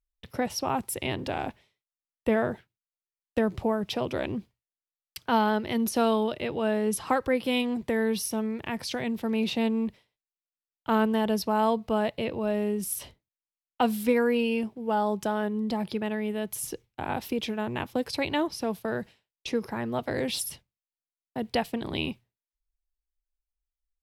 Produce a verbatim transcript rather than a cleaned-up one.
Chris Watts and uh, their their poor children. Um, and so it was heartbreaking. There's some extra information on that as well, but it was a very well done documentary that's uh, featured on Netflix right now. So for true crime lovers, I definitely